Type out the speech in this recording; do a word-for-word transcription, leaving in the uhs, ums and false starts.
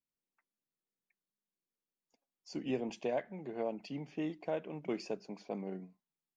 Zu ihren Stärken gehören Teamfähigkeit und Durchsetzungsvermögen.